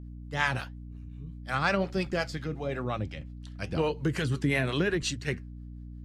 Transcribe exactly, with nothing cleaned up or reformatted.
data. Mm-hmm. And I don't think that's a good way to run a game. I don't. Well, because with the analytics, you take